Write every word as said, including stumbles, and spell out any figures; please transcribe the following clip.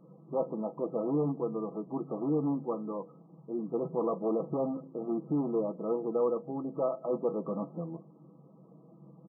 se hacen las cosas bien, cuando los recursos vienen, cuando el interés por la población es visible a través de la obra pública, hay que reconocerlo.